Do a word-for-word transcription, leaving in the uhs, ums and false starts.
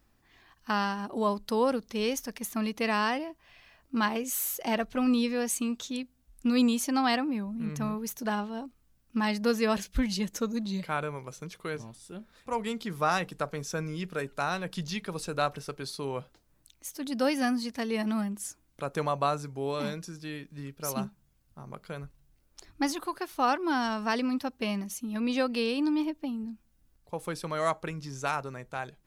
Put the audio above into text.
a, o autor, o texto, a questão literária, mas era para um nível assim que no início não era o meu. Uhum. Então eu estudava mais de doze horas por dia, todo dia. Caramba, bastante coisa. Nossa. Para alguém que vai, que tá pensando em ir para a Itália, que dica você dá para essa pessoa? Estude dois anos de italiano antes. Para ter uma base boa é. antes de, de ir para lá. Ah, bacana. Mas de qualquer forma, vale muito a pena, assim. Eu me joguei e não me arrependo. Qual foi seu maior aprendizado na Itália?